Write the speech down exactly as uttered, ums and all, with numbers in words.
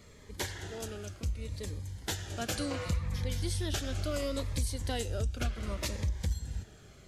Ono na kompjuteru. Pa tu pritisneš na to i onda ti se taj program otvori.